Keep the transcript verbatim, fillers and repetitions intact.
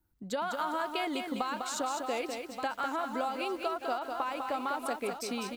जँ अहाँके लिखबाक शौक अछि तऽ अहाँ ब्लॉगिंग कऽ कऽ पाइ कमा सकैत छी।